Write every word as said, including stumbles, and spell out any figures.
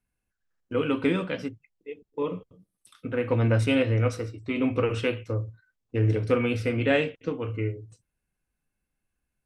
Lo, lo que veo casi siempre por recomendaciones de, no sé, si estoy en un proyecto y el director me dice, mira esto, porque